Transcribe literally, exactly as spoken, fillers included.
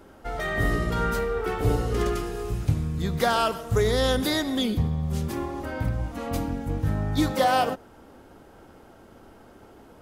You got a friend in me. You got a